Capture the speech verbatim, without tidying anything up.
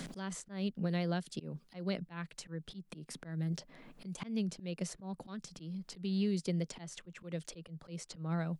Last night, when I left you, I went back to repeat the experiment, intending to make a small quantity to be used in the test which would have taken place tomorrow.